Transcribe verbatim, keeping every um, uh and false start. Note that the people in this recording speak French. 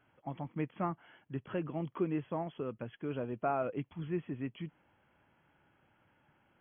en tant que médecin, des très grandes connaissances parce que j'avais pas épousé ces études